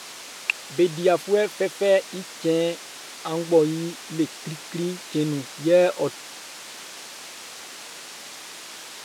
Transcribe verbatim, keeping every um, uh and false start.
Bediafue fɛfɛ itsɛ angbɔyi le krikri tsenu yɛ ɔt